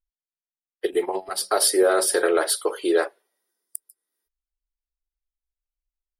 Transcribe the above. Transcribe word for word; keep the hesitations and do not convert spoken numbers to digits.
El limón más ácida será la escogida.